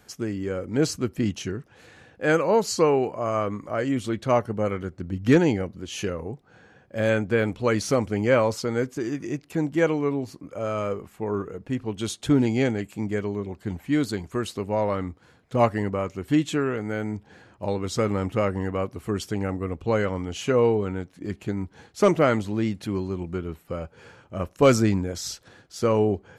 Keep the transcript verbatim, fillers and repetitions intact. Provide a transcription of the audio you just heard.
the uh, miss the feature. And also, um, I usually talk about it at the beginning of the show and then play something else. And it, it, it can get a little, uh, for people just tuning in, it can get a little confusing. First of all, I'm talking about the feature, and then all of a sudden I'm talking about the first thing I'm going to play on the show, and it, it can sometimes lead to a little bit of uh, uh, fuzziness. So